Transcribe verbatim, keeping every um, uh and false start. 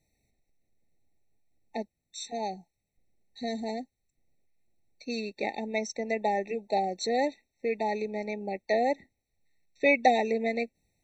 अच्छा, हाँ हाँ ठीक है। अब मैं इसके अंदर डाल रही हूँ गाजर, फिर डाली मैंने मटर, फिर डाले मैंने